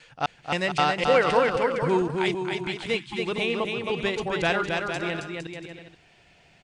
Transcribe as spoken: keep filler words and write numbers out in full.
Uh, and then uh, Troyer, Troyer, Troyer, who, who, who I, I think became a little bit better, better at the end of the end.